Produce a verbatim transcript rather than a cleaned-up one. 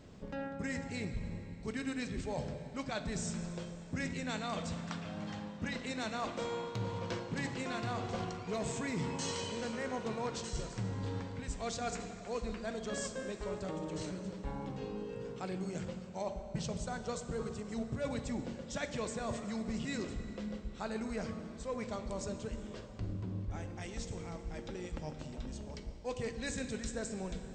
Breathe in. Could you do this before? Look at this. Breathe in and out. Breathe in and out. Breathe in and out. You're free in the name of the Lord Jesus. Please, ushers, hold him. Let me just make contact with you. Hallelujah. Or Bishop Stan, just pray with him. He will pray with you. Check yourself. You will be healed. Hallelujah. So we can concentrate. I, I used to have, I play hockey in this sport. Okay, listen to this testimony.